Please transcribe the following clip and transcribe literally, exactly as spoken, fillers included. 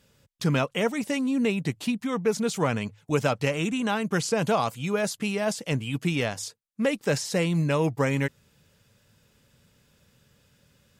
To mail everything you need to keep your business running with up to eighty-nine percent off U S P S and U P S. Make the same no-brainer.